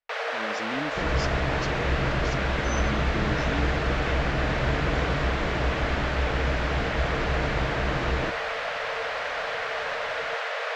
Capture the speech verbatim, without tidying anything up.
Les nimfes expertes en mitologia